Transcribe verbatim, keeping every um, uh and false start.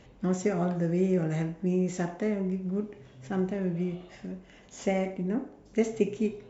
not say all the way you'll happy sometime will be good sometime will be sad you know just take it